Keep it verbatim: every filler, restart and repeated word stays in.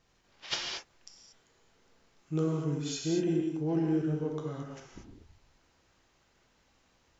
новые серии полли робокар